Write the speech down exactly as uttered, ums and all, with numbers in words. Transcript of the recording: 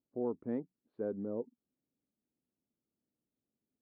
"Poor Pink," said Milt.